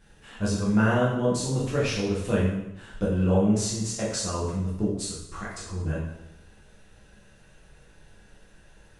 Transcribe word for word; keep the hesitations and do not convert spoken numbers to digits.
as of a man once on the threshold of fame, but long since exiled from the thoughts of practical men.